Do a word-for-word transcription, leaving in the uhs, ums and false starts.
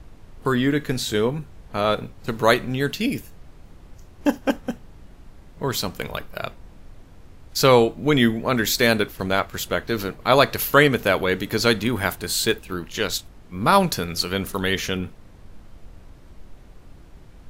for you to consume uh, to brighten your teeth. Or something like that. So when you understand it from that perspective, and I like to frame it that way because I do have to sit through just mountains of information.